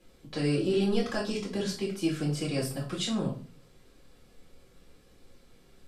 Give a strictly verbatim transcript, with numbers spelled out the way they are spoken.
Ты или нет каких-то перспектив интересных? Почему?